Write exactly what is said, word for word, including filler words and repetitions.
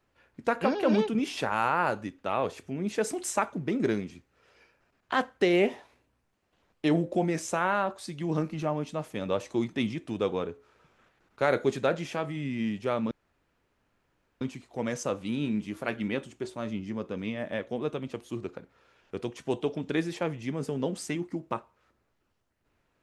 E tá, acaba que é Uhum. muito nichado e tal, tipo, uma encheção de saco bem grande. Até eu começar a conseguir o ranking diamante na Fenda. Acho que eu entendi tudo agora. Cara, a quantidade de chave diamante que começa a vir, de fragmento de personagem Dima também é, é completamente absurda, cara. Eu tô, tipo, eu tô com treze chave Dimas, eu não sei o que upar.